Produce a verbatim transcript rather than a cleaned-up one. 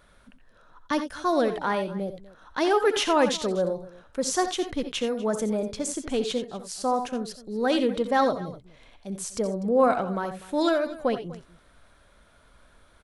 I colored, I admit. I overcharged a little, for such a picture was in anticipation of Saltram's later development, and still more of my fuller acquaintance